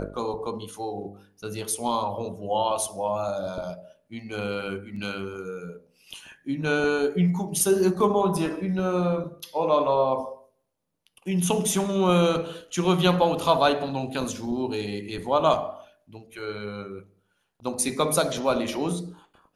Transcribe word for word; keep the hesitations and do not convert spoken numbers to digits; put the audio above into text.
comme, comme il faut, c'est-à-dire soit un renvoi, soit euh, une, une, une, une coupe, comment dire, une, oh là là, une sanction, euh, tu reviens pas au travail pendant quinze jours et, et voilà. Donc, euh, donc c'est comme ça que je vois les choses.